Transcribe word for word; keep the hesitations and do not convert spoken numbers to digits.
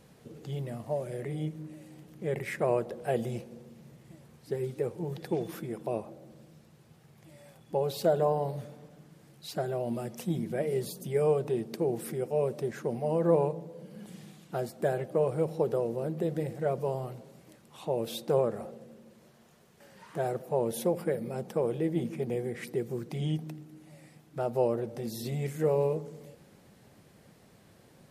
دین حائری ارشاد علی زیده توفیقا. با سلام، سلامتی و ازدیاد توفیقات شما را از درگاه خداوند مهربان خواستارم. در پاسخ مطالبی که نوشته بودید موارد زیر را